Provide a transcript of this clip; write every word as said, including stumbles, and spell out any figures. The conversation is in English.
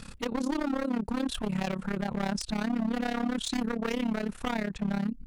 It was little more than a glimpse we had of her that last time, and yet I almost see her waiting by the fire tonight.